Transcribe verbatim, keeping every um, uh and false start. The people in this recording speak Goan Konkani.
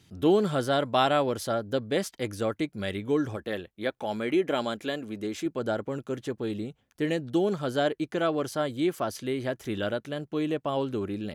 दोन हजार बारा वर्सा the best exotic Marigold hotel ह्या कॉमेडी ड्रामांतल्यान विदेशी पदार्पण करचे पयलीं तिणें दोन हजार इकरा वर्सा ये फासले ह्या थ्रिलरांतल्यान पयलें पावल दवरिल्लें.